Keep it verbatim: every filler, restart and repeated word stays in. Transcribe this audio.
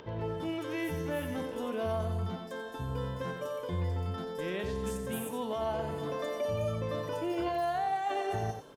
um dizer no plural, este singular